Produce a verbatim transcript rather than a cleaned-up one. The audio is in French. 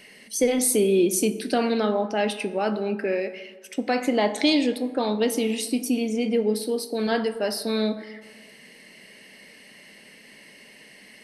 Puis ça, c'est, c'est tout à mon avantage, tu vois. Donc, euh, je trouve pas que c'est de la triche. Je trouve qu'en vrai, c'est juste utiliser des ressources qu'on a de façon